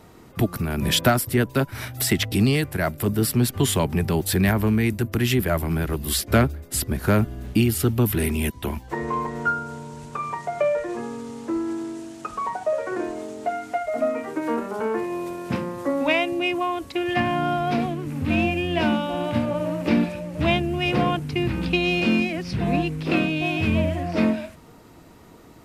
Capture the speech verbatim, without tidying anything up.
Пук на нещастията, всички ние трябва да сме способни да оценяваме и да преживяваме радостта, смеха и забавлението.